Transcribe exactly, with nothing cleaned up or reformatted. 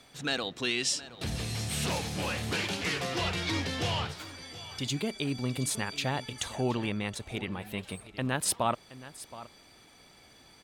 Metal, please. Did you get Abe Lincoln Snapchat? It totally emancipated my thinking. And that's spot. And that's spot.